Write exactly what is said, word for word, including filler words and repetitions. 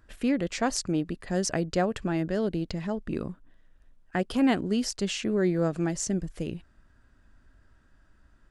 Fear to trust me because I doubt my ability to help you. I can at least assure you of my sympathy.